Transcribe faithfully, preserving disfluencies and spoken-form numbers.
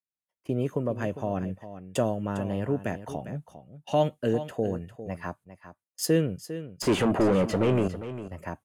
ทีนี้คุณประภัยพรจองมาในรูปแบบของห้อง Earth Tone นะครับซึ่งสีชมพูเนี่ยจะไม่มีนะครับ